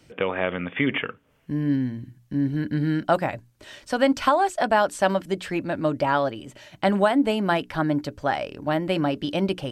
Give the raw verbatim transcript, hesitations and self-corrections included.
that they'll have in the future. Mm, mm-hmm, mm-hmm. Okay. So then tell us about some of the treatment modalities and when they might come into play, when they might be indicated.